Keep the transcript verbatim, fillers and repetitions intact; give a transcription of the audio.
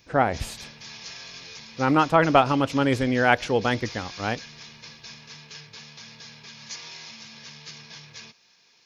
Christ. And I'm not talking about how much money is in your actual bank account, right?